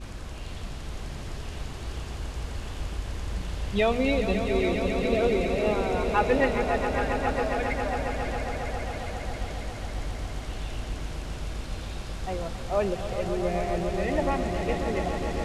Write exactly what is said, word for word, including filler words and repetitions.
يومي قابلها ايوه اقول لك اللي بعمل